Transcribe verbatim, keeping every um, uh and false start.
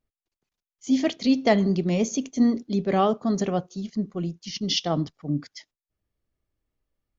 Sie vertritt einen gemäßigten liberal-konservativen politischen Standpunkt.